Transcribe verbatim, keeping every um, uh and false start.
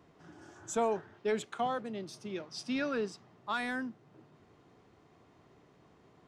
So there's carbon in steel. Steel is iron,